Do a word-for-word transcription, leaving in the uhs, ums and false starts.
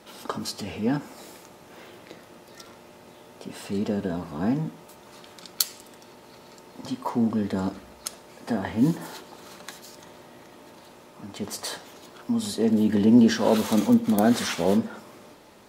Kommst du her, die Feder da rein, die Kugel da dahin und jetzt muss es irgendwie gelingen, die Schraube von unten reinzuschrauben.